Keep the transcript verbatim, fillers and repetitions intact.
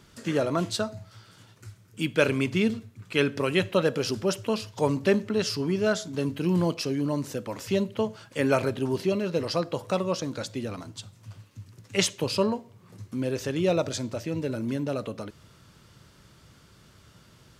Castilla-La Mancha y permitir que el proyecto de presupuestos contemple subidas de entre un ocho y un once por ciento en las retribuciones de los altos cargos en Castilla-La Mancha. Esto solo merecería la presentación de la enmienda a la totalidad.